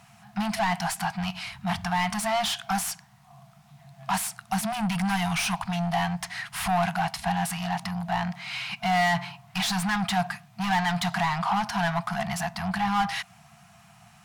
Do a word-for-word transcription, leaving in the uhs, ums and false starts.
mint változtatni, mert a változás az, az, az mindig nagyon sok mindent forgat fel az életünkben. És az nem csak, nyilván nem csak ránk hat, hanem a környezetünkre hat.